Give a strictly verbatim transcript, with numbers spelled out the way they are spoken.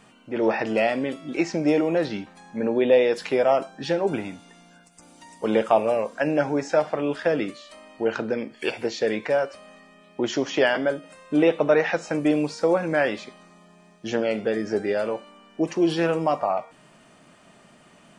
ديال واحد العامل الاسم ديالو نجيب من ولاية كيرال جنوب الهند، واللي قرر انه يسافر للخليج ويخدم في احدى الشركات ويشوف شي عمل اللي يقدر يحسن به مستواه المعيشي. جمع الباليزه ديالو وتوجه للمطار.